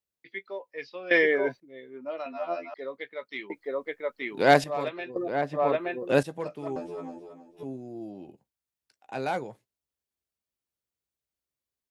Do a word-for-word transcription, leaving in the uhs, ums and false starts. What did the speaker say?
Científico, eso de, de, de una granada, y creo que es creativo, y creo que es creativo. Gracias por, probablemente, tu, gracias probablemente, por, gracias por tu, tu halago.